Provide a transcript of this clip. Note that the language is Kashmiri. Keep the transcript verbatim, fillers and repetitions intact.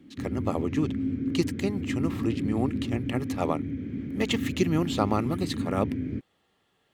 کرنہٕ باوجود کتھ کٔنۍ چھنہٕ فرٛج میون کھٮ۪ن ٹھنڈٕ تھاوان؟ مےٚ چھےٚ فکر میون سامان ما گژھِ خراب۔